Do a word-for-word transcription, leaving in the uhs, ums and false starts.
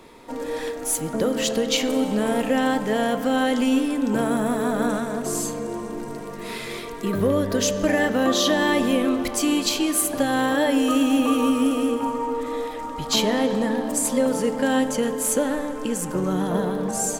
Цветов, что чудно радовали нас, и вот уж провожаем птичьи стаи. Печально слезы катятся из глаз.